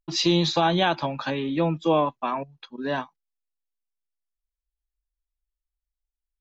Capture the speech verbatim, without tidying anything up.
氢酸亚铜可以用作房屋涂料。